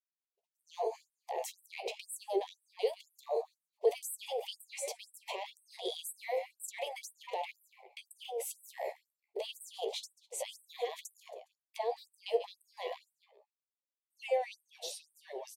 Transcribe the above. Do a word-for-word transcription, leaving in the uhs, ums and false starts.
Oh, that's introducing an all-new console with exciting features to make compatibility easier, starting this better, and getting smoother. They've changed, so you don't have to. Download the new console now. Very much so was